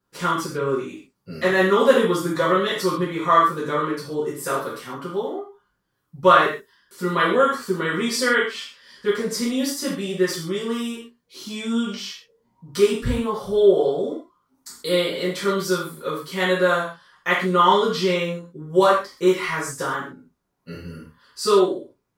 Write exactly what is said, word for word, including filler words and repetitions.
accountability. Mm. And I know that it was the government, so it may be hard for the government to hold itself accountable. But through my work, through my research, there continues to be this really huge gaping hole in, in terms of, of Canada acknowledging what it has done. Mm-hmm. So